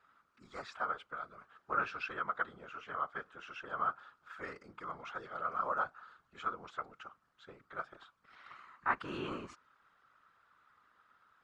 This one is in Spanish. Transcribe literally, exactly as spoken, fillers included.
y ya estaba esperándome. Bueno, eso se llama cariño, eso se llama afecto, eso se llama fe en que vamos a llegar a la hora, y eso demuestra mucho. Sí, gracias. Aquí